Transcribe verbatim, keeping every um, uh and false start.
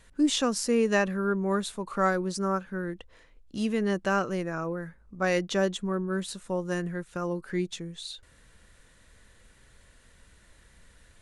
Who shall say that her remorseful cry was not heard, even at that late hour, by a judge more merciful than her fellow creatures?